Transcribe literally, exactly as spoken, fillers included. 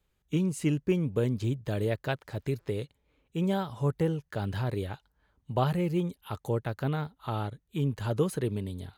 ᱤᱧ ᱥᱤᱞᱯᱤᱧ ᱵᱟᱹᱧ ᱡᱷᱤᱡ ᱫᱟᱲᱮᱭᱟᱠᱟᱫ ᱠᱷᱟᱹᱛᱤᱨᱛᱮ ᱤᱧᱟᱹᱜ ᱦᱳᱴᱮᱞ ᱠᱟᱸᱫᱷᱟ ᱨᱮᱭᱟᱜ ᱵᱟᱦᱨᱮ ᱨᱮᱧ ᱟᱠᱚᱴ ᱟᱠᱟᱱᱟ ᱟᱨ ᱤᱧ ᱫᱷᱟᱫᱚᱥ ᱨᱮ ᱢᱤᱱᱟᱹᱧᱟ ᱾